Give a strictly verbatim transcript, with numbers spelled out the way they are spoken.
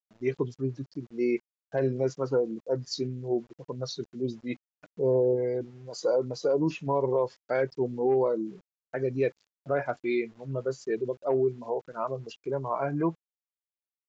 بياخد الفلوس دي كتير ليه؟ هل الناس مثلا اللي في قد سنه بتاخد نفس الفلوس دي؟ آه، ما سأل- ما سألوش مرة في حياتهم هو الحاجة ديت رايحة فين. هم بس يا دوبك أول ما هو كان عمل مشكلة مع أهله